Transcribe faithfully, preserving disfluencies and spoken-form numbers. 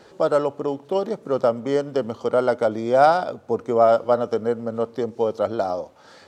para los productores, pero también de mejorar la calidad porque va, van a tener menor tiempo de traslado.